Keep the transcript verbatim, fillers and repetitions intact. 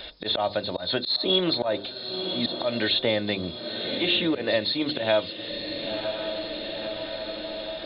this offensive line. So it seems like he's understanding the issue and, and seems to have